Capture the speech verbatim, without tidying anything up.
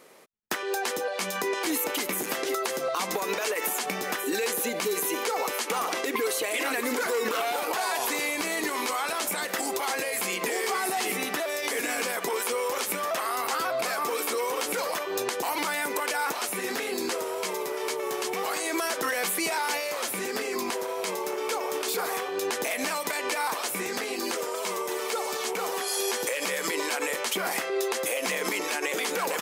Biscuits, Abombelets, Lazy Daisy. Now, if you're sharing and you go Martin in you alongside Upa Lazy Daisy. In a lepozo, ah, lepozo. On my encoda, Simino. On my brefia, Simimo. And now better, Simino. And them in on it, try. And them in on it.